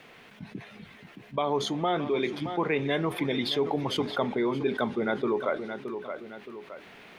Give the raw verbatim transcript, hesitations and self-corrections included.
Bajo su mando, el equipo renano finalizó como subcampeón del campeonato local.